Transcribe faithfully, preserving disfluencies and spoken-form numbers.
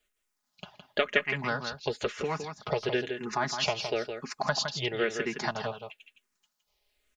Doctor Englert was the fourth president and vice-chancellor of Quest University, Canada.